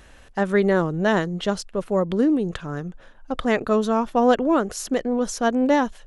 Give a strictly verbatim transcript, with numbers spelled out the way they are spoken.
Every now and then, just before blooming time, a plant goes off all at once, smitten with sudden death.